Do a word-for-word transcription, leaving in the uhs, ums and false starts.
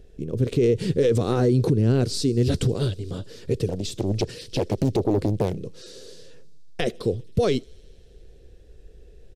perché eh, va a incunearsi nella tua anima e te la distrugge. Cioè, capito quello che intendo? Ecco, poi